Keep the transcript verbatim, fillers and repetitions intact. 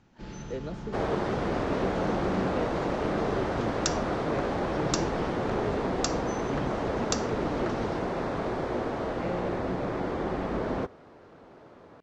E, nasıl?